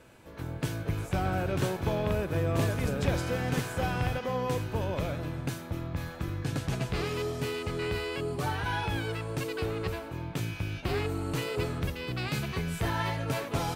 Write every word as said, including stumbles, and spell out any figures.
Excitable boy, they all yeah, he's just an excitable boy. Ooh, wow. Ooh, excitable boy.